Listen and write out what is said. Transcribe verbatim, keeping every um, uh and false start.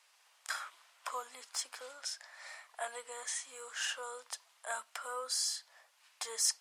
politicals, and I guess you should oppose this